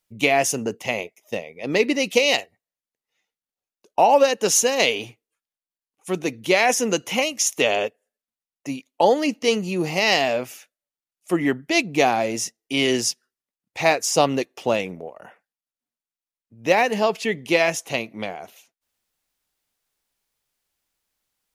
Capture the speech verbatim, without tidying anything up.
gas in the tank thing. And maybe they can. All that to say, for the gas in the tank stat, the only thing you have for your big guys is Pat Sumnick playing more. That helps your gas tank math.